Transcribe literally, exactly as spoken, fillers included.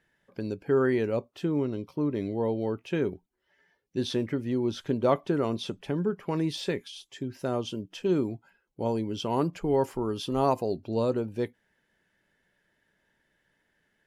in the period up to and including World War Two. This interview was conducted on September twenty-sixth, two thousand two, while he was on tour for his novel, Blood of Victory.